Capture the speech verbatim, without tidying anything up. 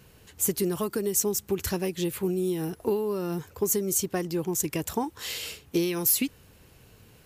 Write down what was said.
C'est une reconnaissance pour le travail que j'ai fourni au conseil municipal durant ces quatre ans. Et ensuite,